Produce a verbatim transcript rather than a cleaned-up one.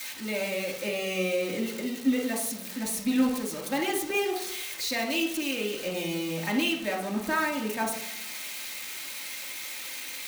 לסבילות הזאת. ואני אסביר, כשאני הייתי, אני בעוונותיי,